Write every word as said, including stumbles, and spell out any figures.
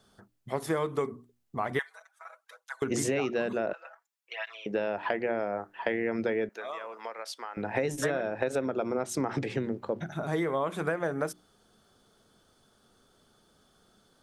بحط فيها هوت دوج مع جبنه، تاكل بيتزا ازاي ده؟ لا على لا، يعني ده حاجة حاجة جامدة جدا، دي اه. أول مرة أسمع عنها. دايما هذا هذا ما لم أسمع به من قبل. هي ما هوش دايما الناس